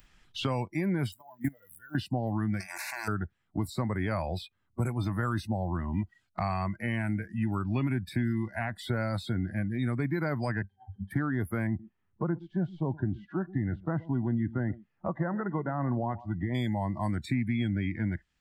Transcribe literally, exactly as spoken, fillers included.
So in this dorm, you had a very small room that you shared with somebody else, but it was a very small room. Um, and you were limited to access and, and, you know, they did have like a cafeteria thing, but it's just so constricting, especially when you think, okay, I'm going to go down and watch the game on, on the T V in the, in the